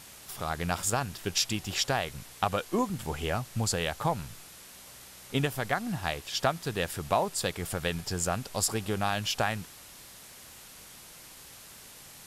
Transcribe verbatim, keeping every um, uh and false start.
Frage nach Sand wird stetig steigen, aber irgendwoher muss er ja kommen. In der Vergangenheit stammte der für Bauzwecke verwendete Sand aus regionalen Stein